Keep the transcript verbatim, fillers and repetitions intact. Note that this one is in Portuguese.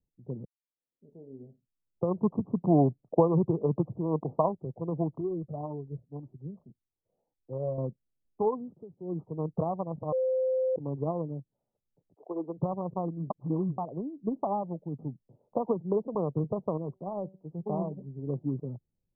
Entendeu? Entendi. Tanto que, tipo, quando eu, eu tô estudando por falta, quando eu voltei a entrar no ano seguinte, é, todas as pessoas, quando eu entrava na sala de aula, né? Quando eles entravam na sala de aula, nem, nem falavam com isso. Sabe coisa? Primeira semana, apresentação, né? Ah, essa apresentação, de geografia, sei lá.